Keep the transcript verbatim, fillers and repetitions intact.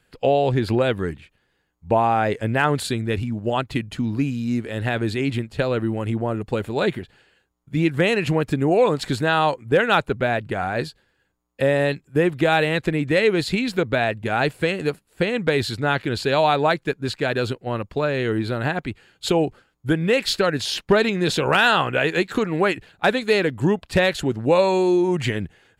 all his leverage by announcing that he wanted to leave and have his agent tell everyone he wanted to play for the Lakers. The advantage went to New Orleans because now they're not the bad guys, and they've got Anthony Davis. He's the bad guy. Fan, the fan base is not going to say, oh, I like that this guy doesn't want to play or he's unhappy. So the Knicks started spreading this around. I, they couldn't wait. I think they had a group text with Woj and